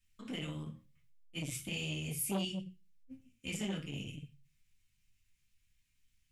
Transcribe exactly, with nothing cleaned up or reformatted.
pero este, sí, eso es lo que